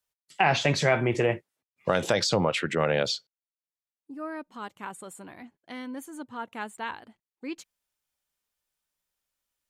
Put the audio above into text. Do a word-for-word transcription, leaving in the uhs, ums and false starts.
Ash, thanks for having me today. Ryan, thanks so much for joining us. You're a podcast listener, and this is a podcast ad. Reach